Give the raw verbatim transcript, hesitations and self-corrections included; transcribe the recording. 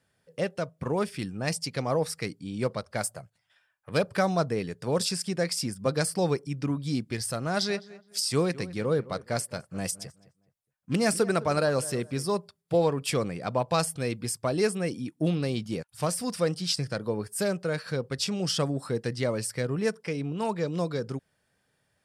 Это профиль Насти Комаровской и ее подкаста. Вебкам-модели, творческий таксист, богословы и другие персонажи – все это герои подкаста Насти. Мне особенно понравился эпизод «Повар-ученый» об опасной, бесполезной и умной еде. Фастфуд в античных торговых центрах, почему шавуха – это дьявольская рулетка и многое-многое другое.